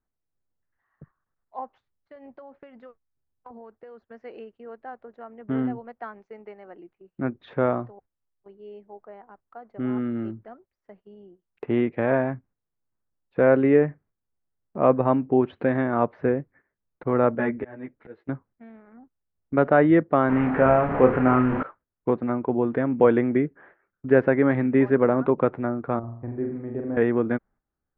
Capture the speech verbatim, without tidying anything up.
Option तो फिर जो होते उसमें से एक ही होता, तो जो हमने बोला है हम्म। वो मैं तानसेन देने वाली थी। अच्छा। तो ये हो गया आपका जवाब हम्म। एकदम सही। ठीक है। चलिए, अब हम पूछते हैं आपसे थोड़ा वैज्ञानिक प्रश्न। हम्म। बताइए, पानी का क्वथनांक, क्वथनांक को बोलते हैं हम बॉइलिंग भी, जैसा कि मैं हिंदी से पढ़ा हूँ तो क्वथनांक, हाँ हिंदी मीडियम में यही बोलते हैं।